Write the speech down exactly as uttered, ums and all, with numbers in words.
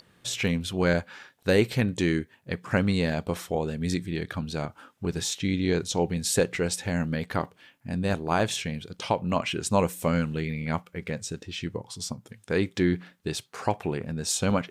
streams where they can do a premiere before their music video comes out with a studio that's all been set, dressed, hair and makeup, and their live streams are top notch. It's not a phone leaning up against a tissue box or something. They do this properly, and there's so much